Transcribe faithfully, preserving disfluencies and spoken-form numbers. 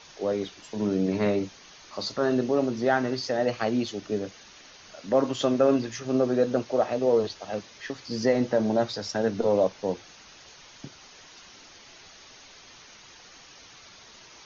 كويس وصلوا للنهائي، خاصة إن بيراميدز يعني لسه نادي حديث وكده. برضه صن داونز بشوف إنه بيقدم كرة حلوة ويستحق. شفت إزاي أنت المنافسة السنة دي في دوري الأبطال؟